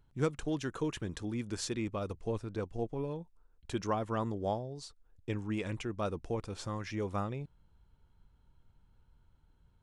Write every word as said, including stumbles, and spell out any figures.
You have told your coachman to leave the city by the Porta del Popolo, to drive around the walls, and re-enter by the Porta San Giovanni?